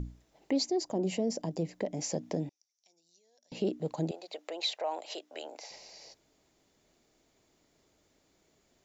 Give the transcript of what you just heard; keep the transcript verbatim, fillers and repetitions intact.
Business conditions are difficult and certain, and the year ahead will continue to bring strong headwinds.